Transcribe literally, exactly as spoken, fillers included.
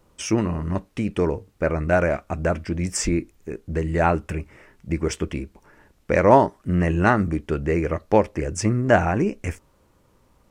Nessuno, non ho titolo per andare a, a dar giudizi eh, degli altri di questo tipo, però nell'ambito dei rapporti aziendali è